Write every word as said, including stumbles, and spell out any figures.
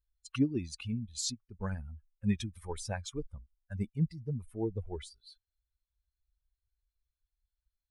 Skillies came to seek the bran, and they took the four sacks with them, and they emptied them before the horses.